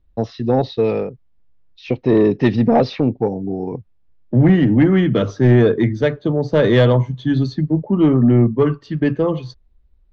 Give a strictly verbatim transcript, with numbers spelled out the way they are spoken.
incidence euh, sur tes, tes vibrations, quoi, en gros. Oui, oui, oui, bah c'est exactement ça. Et alors, j'utilise aussi beaucoup le, le bol tibétain. Je sais